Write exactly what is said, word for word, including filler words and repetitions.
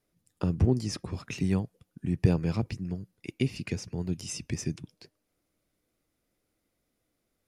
Un bon discours client lui permet rapidement et efficacement de dissiper ses doutes.